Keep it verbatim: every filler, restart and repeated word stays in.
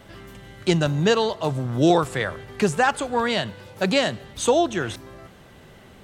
in the middle of warfare, because that's what we're in. Again, soldiers,